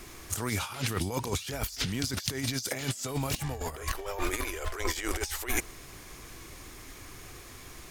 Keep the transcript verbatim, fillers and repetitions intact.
three hundred local chefs, music stages, and so much more. Bakewell Media brings you this free